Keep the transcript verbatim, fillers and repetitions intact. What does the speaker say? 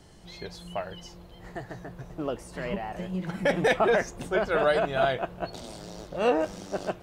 She just farts. Looks straight at her. Just looks her right in the eye.